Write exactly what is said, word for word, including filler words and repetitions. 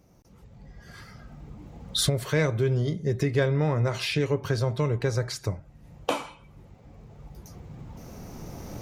Son frère Denis est également un archer représentant le Kazakhstan.